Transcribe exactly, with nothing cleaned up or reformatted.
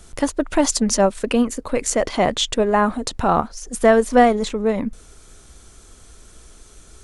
Cuthbert pressed himself against the quickset hedge to allow her to pass, as there was very little room.